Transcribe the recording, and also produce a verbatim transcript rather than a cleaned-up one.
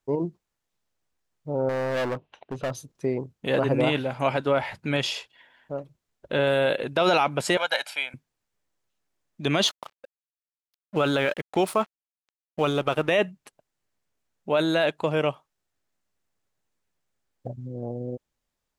اتنين. آه، غلط. تسعة وستين. يا دي واحد واحد. النيلة، واحد واحد ماشي. آه. آه، الدولة العباسية بدأت فين؟ دمشق، ولا الكوفة، ولا بغداد، ولا القاهرة؟